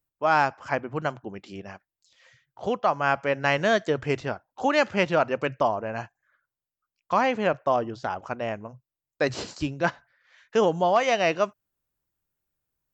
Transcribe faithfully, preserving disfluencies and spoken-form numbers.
ว่าใครเป็นผู้นำกลุ่มอีกทีนะครับคู่ต่อมาเป็นไนเนอร์เจอเพเทียร์คู่เนี้ยเพเทียร์จะเป็นต่อเลยนะก็ให้เพเทียร์ต่ออยู่สามคะแนนมั้งแต่จริงๆก็คือผมมองว่ายังไงก็